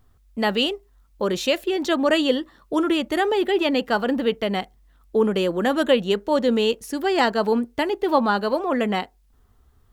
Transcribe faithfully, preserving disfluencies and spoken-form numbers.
நவீன், ஒரு செஃப் என்ற முறையில் உன்னுடைய திறமைகள் என்னை கவர்ந்துவிட்டன. உன்னுடைய உணவுகள் எப்போதுமே சுவையாகவும் தனித்துவமாகவும் உள்ளன.